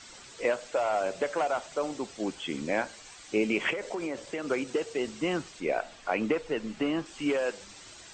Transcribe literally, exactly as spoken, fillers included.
essa declaração do Putin, né? Ele reconhecendo a independência, a independência